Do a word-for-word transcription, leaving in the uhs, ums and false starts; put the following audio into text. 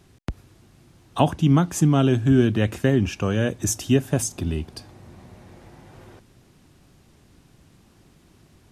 Auch die maximale Höhe der Quellensteuer ist hier festgelegt.